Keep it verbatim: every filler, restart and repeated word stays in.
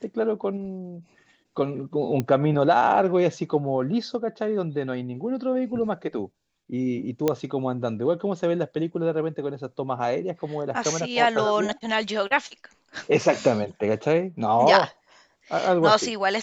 claro, con, con, con un camino largo y así como liso, ¿cachai? Donde no hay ningún otro vehículo más que tú. Y, y tú así como andando. Igual como se ven las películas de repente con esas tomas aéreas, como de las cámaras. Así a como lo pasan. National Geographic. Exactamente, ¿cachai? No, Ya. a- algo No, sí, así. igual es